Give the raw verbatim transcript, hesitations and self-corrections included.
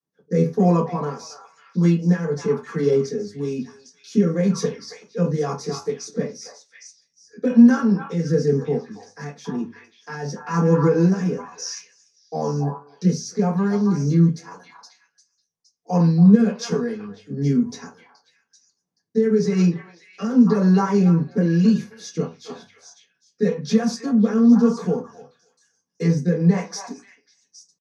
They fall upon us. We narrative creators, we curators of the artistic space. But none is as important, actually, as our reliance on discovering new talent, on nurturing new talent. There is an underlying belief structure that just around the corner is the next